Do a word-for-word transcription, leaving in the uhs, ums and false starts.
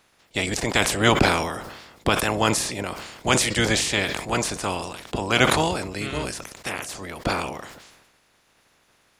yeah, you think that's real power. But then once, you know, once you do this shit, once it's all like political and legal, it's like, that's real power.